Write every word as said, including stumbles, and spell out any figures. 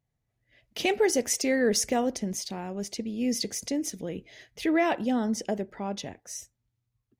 Kemper's exterior skeleton style was to be used extensively throughout Young's other projects.